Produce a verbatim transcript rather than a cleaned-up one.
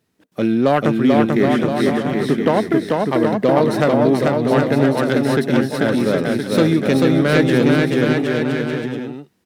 A lot of relocation. To top to top, our dogs have moved continents and cities as well. So you can imagine